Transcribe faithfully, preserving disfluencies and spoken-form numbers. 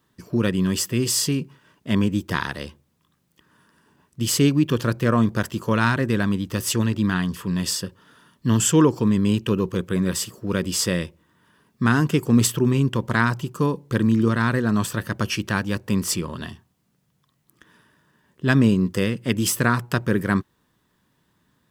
cura di noi stessi è meditare. Di seguito tratterò in particolare della meditazione di mindfulness, non solo come metodo per prendersi cura di sé, ma anche come strumento pratico per migliorare la nostra capacità di attenzione. La mente è distratta per gran